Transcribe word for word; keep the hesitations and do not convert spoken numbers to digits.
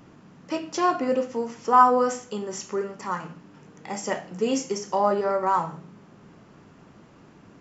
Picture beautiful flowers in the springtime, except this is all year round.